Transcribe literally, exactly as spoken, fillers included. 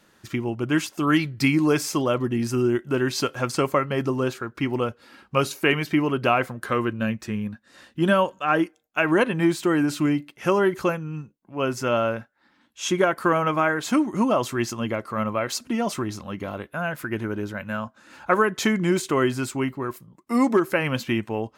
people, but there's three D-list celebrities that are, that are so, have so far made the list for people to most famous people to die from COVID nineteen. You know, I I read a news story this week. Hillary Clinton was uh she got coronavirus. Who who else recently got coronavirus? Somebody else recently got it. I forget who it is right now. I've read two news stories this week where uber famous people